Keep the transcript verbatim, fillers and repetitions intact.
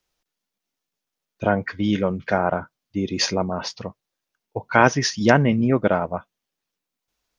Trankvilon, kara, diris la mastro, okazis ja nenio grava.